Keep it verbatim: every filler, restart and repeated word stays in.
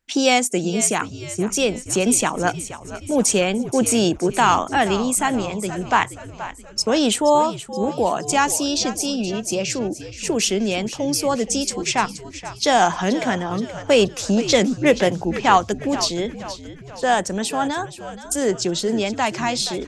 P S 的影响逐渐减小了，目前估计不到二零一三年的一半。所以说，如果加息是基于结束数十年通缩的基础上，这很可能会提振日本股票的估值。这怎么说呢？自九十年代开始，